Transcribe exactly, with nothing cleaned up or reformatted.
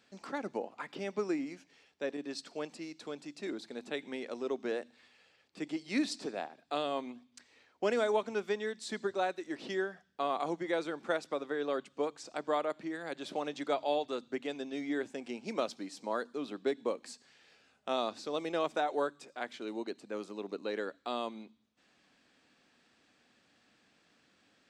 Incredible. I can't believe that it is twenty twenty-two. It's going to take me a little bit to get used to that. Um, well, anyway, welcome to Vineyard. Super glad that you're here. Uh, I hope you guys are impressed by the very large books I brought up here. I just wanted you all to begin the new year thinking, he must be smart. Those are big books. Uh, so let me know if that worked. Actually, we'll get to those a little bit later. Um,